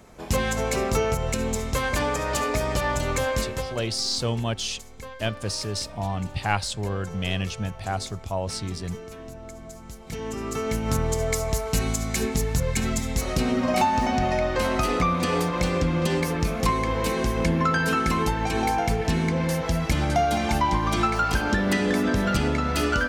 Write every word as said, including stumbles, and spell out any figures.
To place so much emphasis on password management, password policies, and